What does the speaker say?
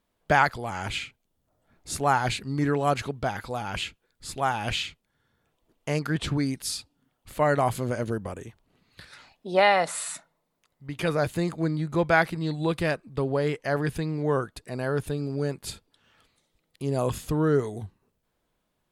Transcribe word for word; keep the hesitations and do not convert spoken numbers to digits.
backlash slash meteorological backlash slash angry tweets fired off of everybody. Yes. Because I think when you go back and you look at the way everything worked and everything went, you know, through,